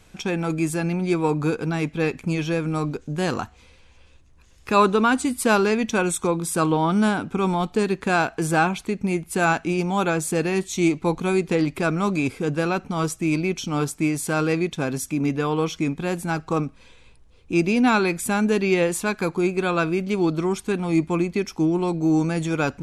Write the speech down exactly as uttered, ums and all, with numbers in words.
značajnog i zanimljivog najpre književnog dela. Kao domaćica levičarskog salona, promoterka, zaštitnica i, mora se reći, pokroviteljka mnogih delatnosti i ličnosti sa levičarskim ideološkim predznakom, Irina Aleksandar je svakako igrala vidljivu društvenu i političku ulogu u međuratnom